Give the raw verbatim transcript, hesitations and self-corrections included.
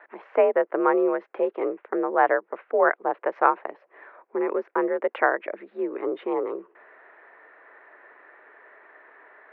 I say that the money was taken from the letter before it left this office, when it was under the charge of you and Channing.